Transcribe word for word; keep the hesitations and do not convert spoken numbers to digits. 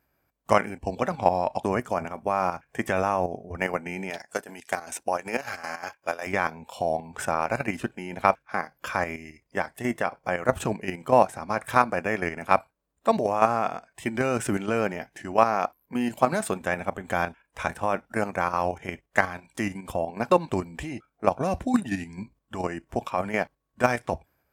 ก่อนอื่นผมก็ต้องขอออกตัวไว้ก่อนนะครับว่าที่จะเล่าในวันนี้เนี่ยก็จะมีการสปอยเนื้อหาหลายๆอย่างของสารคดีชุดนี้นะครับหากใครอยากที่จะไปรับชมเองก็สามารถข้ามไปได้เลยนะครับต้องบอกว่า Tinder Swindler เนี่ยถือว่ามีความน่าสนใจนะครับเป็นการถ่ายทอดเรื่องราวเหตุการณ์จริงของนักต้มตุ๋นที่หลอกล่อผู้หญิงโดยพวกเขาเนี่ยได้ตบ